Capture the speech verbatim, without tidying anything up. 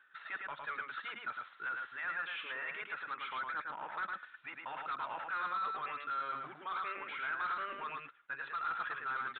passiert aus dem Betrieb, dass es sehr, sehr schnell geht, dass man Scheuklappen aufhat, wie Aufgabe, Aufgabe und äh, gut machen und schnell machen und dann ist man einfach in einem